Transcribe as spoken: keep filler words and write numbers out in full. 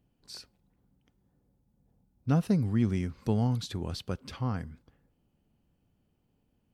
Nothing really belongs to us but time.